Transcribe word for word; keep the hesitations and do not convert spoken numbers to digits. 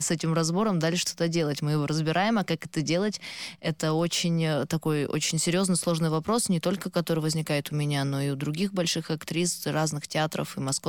с этим разбором дальше что-то делать. Мы его разбираем, а как это делать, это очень такой очень серьезный, сложный вопрос, не только который возникает у меня, но и у других больших актрис разных театров и московских.